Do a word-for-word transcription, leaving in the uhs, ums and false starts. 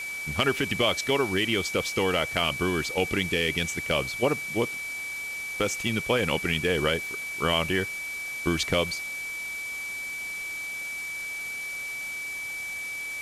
one hundred fifty bucks. Go to radio stuff store dot com. Brewers opening day against the Cubs. What a what best team to play on opening day, right? For, around here, Brewers Cubs.